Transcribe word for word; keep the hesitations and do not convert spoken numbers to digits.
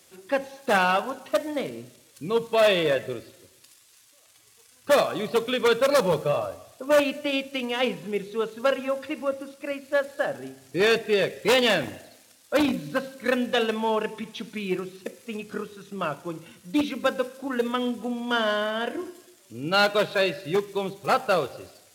Kedawu dene. Nupai ya terus. Ka, Yusuf Klibo terlalu kai. Vai teting aizmirsos varjo Klibotus kreisasari. Tiek, tienam. Ai zaskrendal more pichupirus septingi crucis makon. Dijubado kul mangumaru. Nako sais jukums platausis.